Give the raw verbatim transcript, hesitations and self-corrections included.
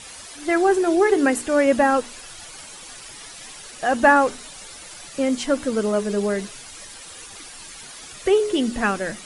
There wasn't a word in my story about... about... Anne choked a little over the word. Baking powder.